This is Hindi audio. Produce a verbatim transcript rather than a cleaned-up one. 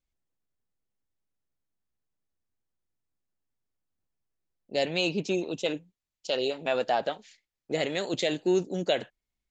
घर में एक ही चीज उछल, चलिए मैं बताता हूँ। घर में उछल कूद तुम कर